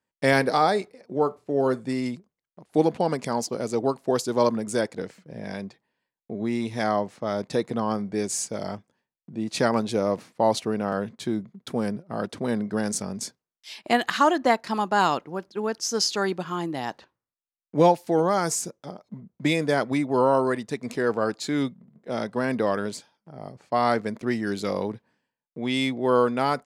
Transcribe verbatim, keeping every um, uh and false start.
And I work for the Full Employment Council as a workforce development executive. And we have uh, taken on this uh, the challenge of fostering our two twin our twin grandsons. And how did that come about? What what's the story behind that? Well, for us, uh, being that we were already taking care of our two uh, granddaughters, uh, five and three years old, we were not